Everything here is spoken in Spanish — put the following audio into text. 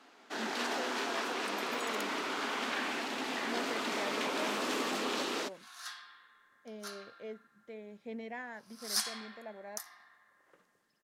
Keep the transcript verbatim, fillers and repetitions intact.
Eh, eh, te genera diferente ambiente laboral.